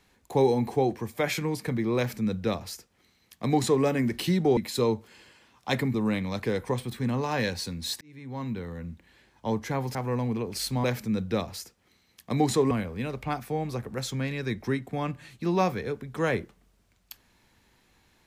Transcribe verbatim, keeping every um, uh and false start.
quote-unquote professionals can be left in the dust. I'm also learning the keyboard, so I can the ring like a cross between Elias and Stevie Wonder, and I'll travel travel along with a little smile left in the dust. I'm also loyal. You know the platforms like at WrestleMania, the Greek one? You'll love it. It'll be great.